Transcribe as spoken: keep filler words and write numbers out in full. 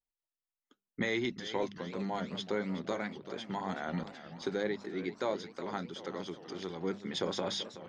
Meie ehitusvaldkond on maailmas toimunud arengutes maha jäänud, seda eriti digitaalsete lahenduste kasutusele võtmise osas.